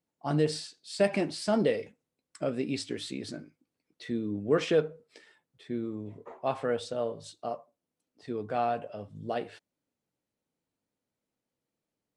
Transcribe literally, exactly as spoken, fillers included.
on this second Sunday of the Easter season to worship, to offer ourselves up to a God of life.